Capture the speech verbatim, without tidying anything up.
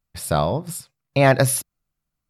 ourselves. And